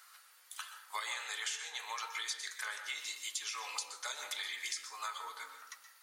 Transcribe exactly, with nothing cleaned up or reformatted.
Военное решение может привести к трагедии и тяжелым испытаниям для ливийского народа.